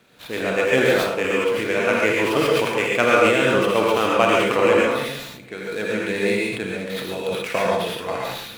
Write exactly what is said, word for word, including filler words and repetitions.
en la defensa de los ciberataques rusos porque cada día nos causan varios problemas. Because every day it makes a lot of trouble for us.